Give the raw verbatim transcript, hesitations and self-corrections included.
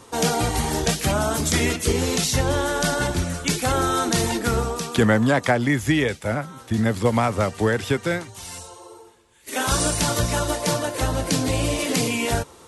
Και με μια καλή δίαιτα την εβδομάδα που έρχεται